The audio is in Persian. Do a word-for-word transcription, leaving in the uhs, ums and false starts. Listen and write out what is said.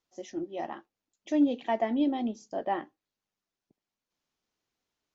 دستشون بیارم، چون یک قدمی من ایستادن.